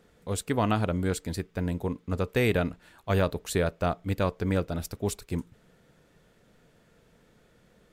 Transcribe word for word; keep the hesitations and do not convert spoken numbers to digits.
Olisi kiva nähdä myöskin sitten niin kuin noita teidän ajatuksia, että mitä olette mieltä näistä kustakin